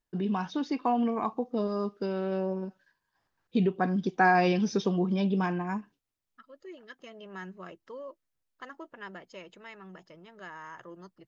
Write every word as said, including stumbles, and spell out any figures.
Lebih masuk sih kalau menurut aku ke ke kehidupan kita yang sesungguhnya gimana. Aku tuh inget yang di manhwa itu, kan aku pernah baca ya, cuma emang bacanya nggak runut gitu.